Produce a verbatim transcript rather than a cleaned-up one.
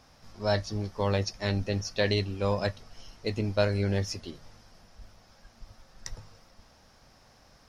Wadsley College and then studied law at Edinburgh University.